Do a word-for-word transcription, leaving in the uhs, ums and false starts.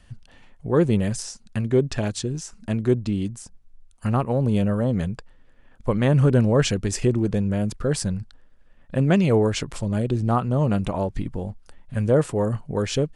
Worthiness, and good touches, and good deeds are not only in a raiment, but manhood and worship is hid within man's person. And many a worshipful night is not known unto all people, and therefore worship